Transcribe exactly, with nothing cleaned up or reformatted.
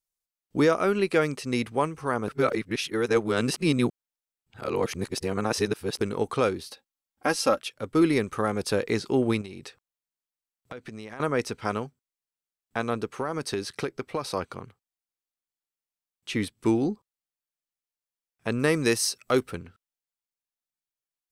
We are only going to need one parameter and I say the first one or closed. As such, a Boolean parameter is all we need. Open the Animator panel, and under Parameters, click the plus icon. Choose Bool, and name this Open.